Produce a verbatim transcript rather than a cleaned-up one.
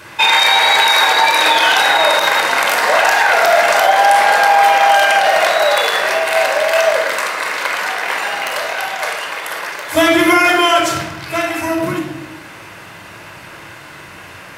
Thank you very much. Thank you for